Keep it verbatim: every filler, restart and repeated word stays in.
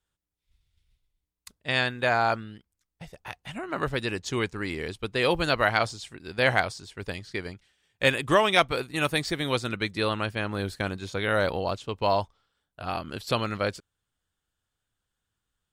And um, I, th- I don't remember if I did it two or three years, but they opened up our houses for their houses for Thanksgiving. And growing up, you know, Thanksgiving wasn't a big deal in my family. It was kind of just like, all right, we'll watch football. Um, if someone invites